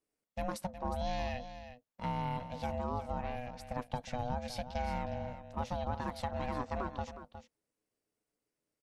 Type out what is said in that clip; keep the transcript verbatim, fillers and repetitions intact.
Είμαστε πολύ ε, γενναιόδοροι στην αυτοαξιολόγηση και όσο λιγότερα ξέρουμε για ένα θέμα τόσο